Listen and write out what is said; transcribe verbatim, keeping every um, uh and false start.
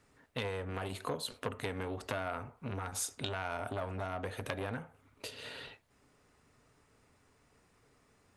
eh, mariscos, porque me gusta más la, la onda vegetariana.